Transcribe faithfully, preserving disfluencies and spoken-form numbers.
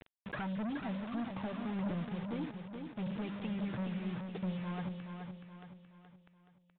company has not helpful interfaces reflecting the